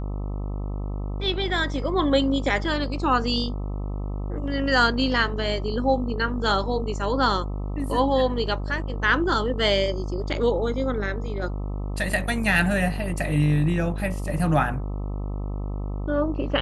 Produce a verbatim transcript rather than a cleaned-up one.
Thì bây giờ chỉ có một mình thì chả chơi được cái trò gì. Bây giờ đi làm về thì hôm thì năm giờ, hôm thì sáu giờ, có hôm thì gặp khách thì tám giờ mới về, thì chỉ có chạy bộ thôi chứ còn làm gì được. Chạy chạy quanh nhà thôi hay chạy đi đâu, hay chạy theo đoàn? Không, chị chạy